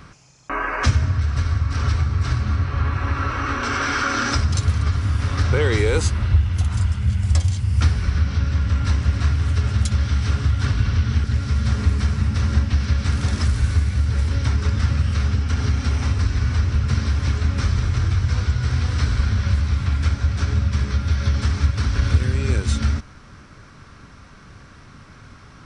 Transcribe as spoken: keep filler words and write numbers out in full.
There he is.